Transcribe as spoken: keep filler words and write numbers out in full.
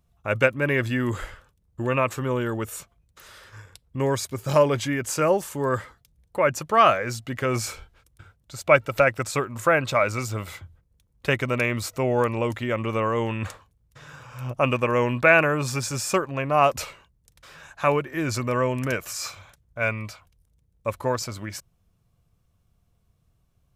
I bet many of you who are not familiar with Norse mythology itself were quite surprised, because despite the fact that certain franchises have taken the names Thor and Loki under their own under their own banners, this is certainly not how it is in their own myths. And, of course, as we